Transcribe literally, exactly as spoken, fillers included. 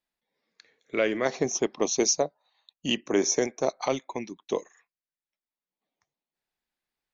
La imagen se procesa y presenta al conductor.